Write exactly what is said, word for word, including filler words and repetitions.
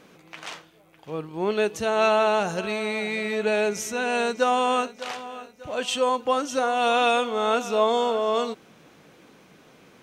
قربون تحریر صداد پاشو بازم از آن